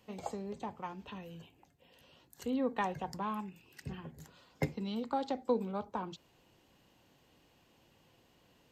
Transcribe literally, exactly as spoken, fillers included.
ซื้อจากร้านไทยที่อยู่ไกลจากบ้านนะคะทีนี้ก็จะปรุงรสตาม